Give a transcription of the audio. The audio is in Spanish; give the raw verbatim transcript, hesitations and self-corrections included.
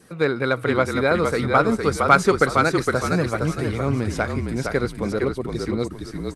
De, de la privacidad, o sea, invaden tu espacio personal que estás en el baño y te llega un mensaje y tienes que responderlo porque si no